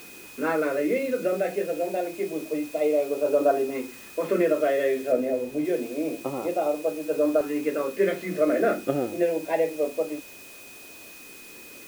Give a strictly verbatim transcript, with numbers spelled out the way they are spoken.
ल ल यही त जनता के छ जनताले के खोजी चाहिरहेको छ जनताले नै कस्तो नेता चाहिरहेको छ भने अब बुझ्यो नि नेताहरूप्रति त जनताले के त तिरस्कृत छन् होइन यिनीहरूको कार्यप्रति